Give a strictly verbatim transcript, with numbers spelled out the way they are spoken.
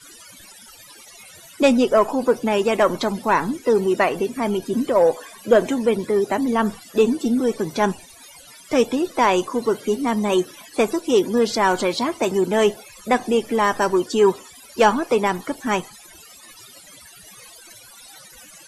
Nền nhiệt ở khu vực này dao động trong khoảng từ mười bảy đến hai mươi chín độ, độ ẩm trung bình từ tám mươi lăm đến chín mươi phần trăm. Thời tiết tại khu vực phía Nam này sẽ xuất hiện mưa rào rải rác tại nhiều nơi, đặc biệt là vào buổi chiều, gió Tây Nam cấp hai.